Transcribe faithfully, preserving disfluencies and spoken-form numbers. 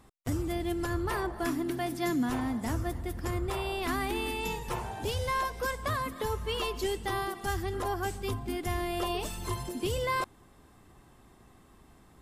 अंदर मामा पहन पजामा दावत खाने आए, दिला कुर्ता टोपी जूता पहन बहुत इतराए, दिला